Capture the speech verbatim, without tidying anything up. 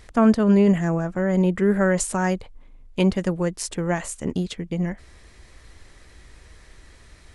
until noon, however, and he drew her aside into the woods to rest and eat her dinner.